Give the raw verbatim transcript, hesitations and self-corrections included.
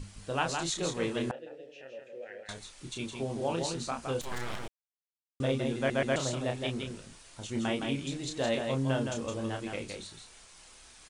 The lad's discovery lay between Cornwallis and Bathurst, made in the very vessel he left England, has remained even to this day unknown to other navigators.